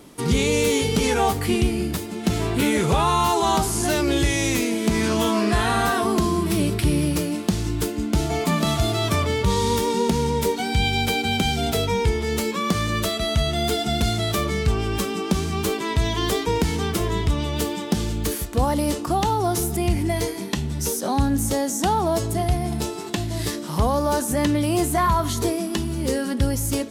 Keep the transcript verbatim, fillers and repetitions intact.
Дні і роки, і голос землі луна у віки. В полі коло стигне, сонце золоте, голос землі завжди в дусі